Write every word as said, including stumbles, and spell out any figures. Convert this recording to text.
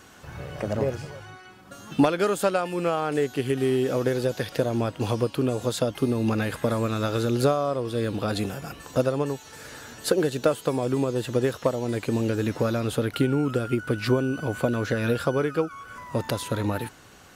ملګرو سلامونه نیکې هیلې او ډېر زیات احترامات محبتونه او خصاتونه او منای خپرونه د غزلزار او زه یم غازي نادان. قدرمنو څنګه چې تاسو ته معلومه ده چې په دې خپرونه کې موږ د لیکوالانو سره کینو د هغوی په ژوند او فن او شاعرۍ خبرې کوو او تاسو سره معرفي